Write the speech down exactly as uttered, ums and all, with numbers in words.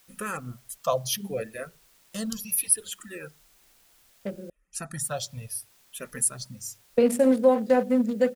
total de escolha, é-nos difícil escolher. É verdade. Já pensaste nisso? Já pensaste nisso? Pensamos logo já dentro da